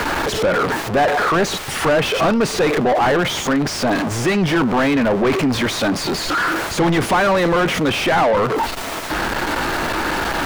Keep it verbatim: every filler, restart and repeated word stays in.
It's better. That crisp, fresh, unmistakable Irish Spring scent zings your brain and awakens your senses. So when you finally emerge from the shower,